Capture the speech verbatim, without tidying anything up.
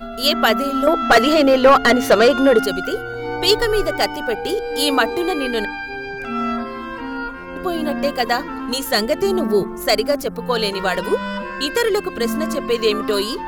ఏ పదేళ్ళో పదిహేనేళ్ళో అని సమయజ్ఞుడు చెబితే పీక మీద కత్తిపెట్టి ఈ మట్టున నిన్ను పోయినట్టే కదా. నీ సంగతే నువ్వు సరిగా చెప్పుకోలేనివాడవు, ఇతరులకు ప్రశ్న చెప్పేదేమిటోయి?